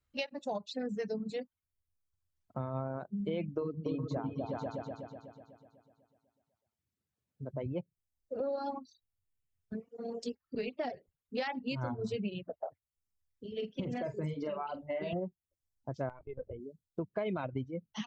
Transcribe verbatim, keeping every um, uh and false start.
ठीक है, कुछ ऑप्शंस दे दो मुझे। आ, एक दो तीन चार, बताइए। इक्वेटर, यार ये तो हाँ। मुझे भी नहीं पता, लेकिन इसका सही जवाब है। अच्छा आप ही बताइए, तुक्का ही मार दीजिए।